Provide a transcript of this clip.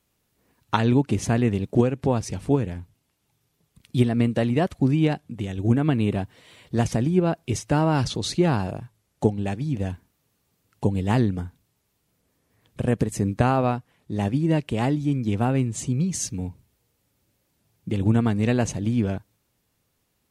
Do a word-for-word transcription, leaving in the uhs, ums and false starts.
algo que sale del cuerpo hacia afuera. Y en la mentalidad judía, de alguna manera, la saliva estaba asociada con la vida, con el alma. Representaba la vida que alguien llevaba en sí mismo. De alguna manera la saliva